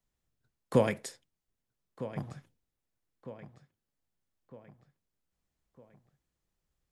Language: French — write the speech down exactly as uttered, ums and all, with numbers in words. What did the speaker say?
Correct. Correct. Correct. Correct. Correct.